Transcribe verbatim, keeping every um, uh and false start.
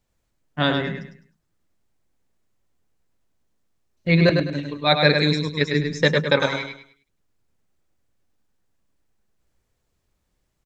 हाँ जी। एकदम एकदम बुलवा करके उसको कैसे भी सेटअप करवाइए।